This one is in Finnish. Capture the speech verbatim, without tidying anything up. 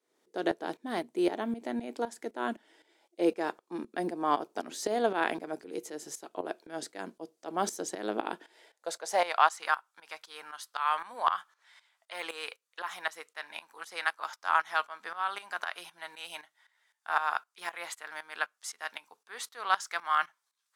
todeta, että mä en tiedä, miten niitä lasketaan, eikä, enkä mä ole ottanut selvää, enkä mä kyllä itse asiassa ole myöskään ottamassa selvää, koska se ei ole asia, mikä kiinnostaa mua. Eli lähinnä sitten niin kuin siinä kohtaa on helpompi vaan linkata ihminen niihin ää, järjestelmiin, millä sitä niin kuin pystyy laskemaan,